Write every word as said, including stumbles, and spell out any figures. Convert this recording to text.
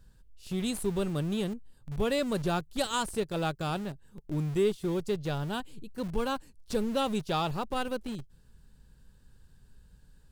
श्री सुब्रमण्यन बड़े मजाकिया हास्य कलाकार न। उं'दे शो च जाना इक बड़ा चंगा बिचार हा, पार्वती।